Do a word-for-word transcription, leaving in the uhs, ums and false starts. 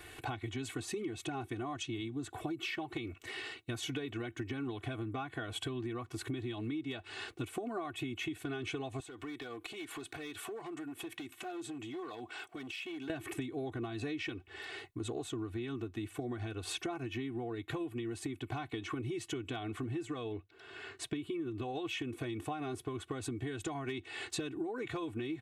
Packages for senior staff in R T E was quite shocking. Yesterday, Director General Kevin Backhurst told the Oireachtas Committee on Media that former R T E Chief Financial Officer Breda O'Keefe was paid four hundred fifty thousand euro when she left the organisation. It was also revealed that the former head of strategy, Rory Coveney, received a package when he stood down from his role. Speaking in the Dáil, Sinn Féin finance spokesperson Piers Doherty said Rory Coveney,